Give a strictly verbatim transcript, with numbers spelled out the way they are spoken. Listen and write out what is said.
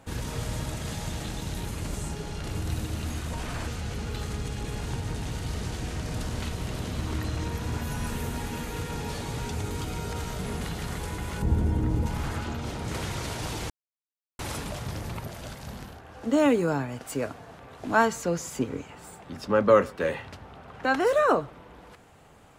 There you are, Ezio. Why so serious? It's my birthday. Davvero?